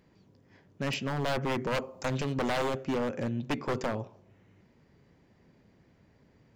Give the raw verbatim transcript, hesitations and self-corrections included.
National Library Board, Tanjung Berlayer Pier and Big Hotel.